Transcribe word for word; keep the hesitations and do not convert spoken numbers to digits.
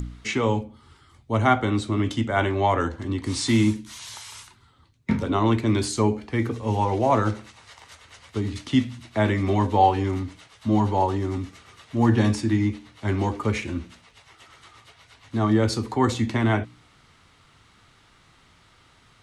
show what happens when we keep adding water. And you can see that not only can this soap take a lot of water, but you keep adding more volume, more volume, more density, and more cushion. Now, yes, of course you can add